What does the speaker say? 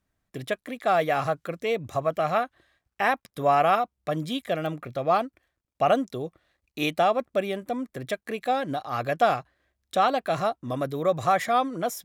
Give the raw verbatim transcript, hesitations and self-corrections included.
त्रिचक्रिकायाः कृते भवतः आप् द्वारा पञ्जीकरणं कृतवान् परन्तु एतावत्पर्यन्तं त्रिचक्रिका न आगता चालकः मम दूरभाषां न स्वीकरोति